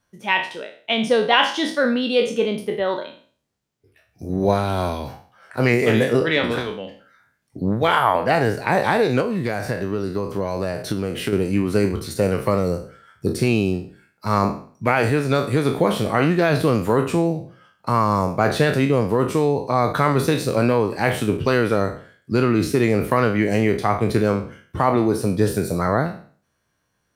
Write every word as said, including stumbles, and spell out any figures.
attached to it. And so that's just for media to get into the building. Wow. I mean, pretty, and, pretty unbelievable. Wow. That is, I, I didn't know you guys had to really go through all that to make sure that you was able to stand in front of the, the team. Um, but here's another, here's a question. Are you guys doing virtual? Um, by chance, are you doing virtual uh, conversations? Or no, actually the players are literally sitting in front of you and you're talking to them probably with some distance. Am I right?